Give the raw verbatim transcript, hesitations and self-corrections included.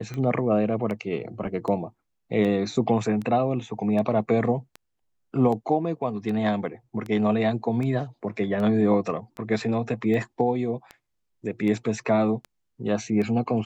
Esa es una arrugadera para que, para que coma. Eh, su concentrado, su comida para perro, lo come cuando tiene hambre, porque no le dan comida, porque ya no hay de otra. Porque si no te pides pollo, te pides pescado, y así es una,